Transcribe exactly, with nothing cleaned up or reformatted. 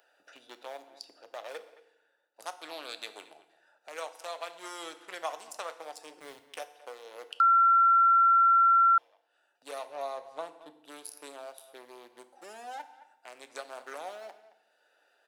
plus de temps de s'y préparer. Rappelons le déroulement. Alors, ça aura lieu tous les mardis, ça va commencer le quatre octobre. Il y aura vingt-deux séances de cours, un examen blanc,